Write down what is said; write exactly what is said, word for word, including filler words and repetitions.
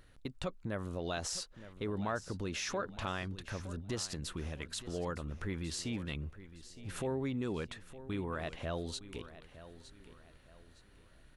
It took, nevertheless, a remarkably short time to cover the distance we had explored on the previous evening. Before we knew it, we were at Hell's Gate.